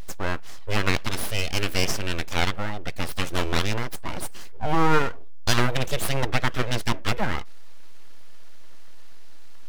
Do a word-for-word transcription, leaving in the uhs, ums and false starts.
where we're not going to see innovation in a category because there's no money in that space, or are we going to keep seeing the bigger companies get bigger?